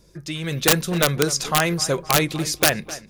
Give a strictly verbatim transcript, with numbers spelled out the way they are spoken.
Deem in gentle numbers time so idly spent,